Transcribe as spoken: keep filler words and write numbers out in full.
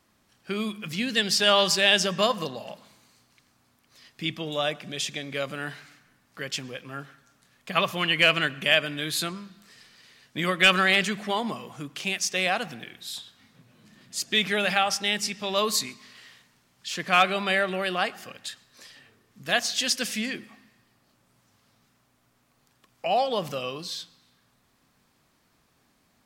who view themselves as above the law. People like Michigan Governor Gretchen Whitmer, California Governor Gavin Newsom, New York Governor Andrew Cuomo, who can't stay out of the news, Speaker of the House Nancy Pelosi, Chicago Mayor Lori Lightfoot. That's just a few. All of those